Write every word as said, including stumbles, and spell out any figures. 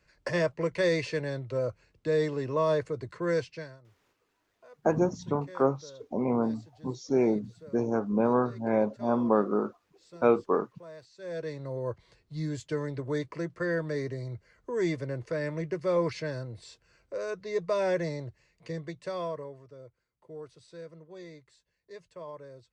application in the daily life of the Christian. I just don't trust anyone who says they have never had hamburger helper class setting or used during the weekly prayer meeting or even in family devotions. Uh, the abiding can be taught over the course of seven weeks if taught as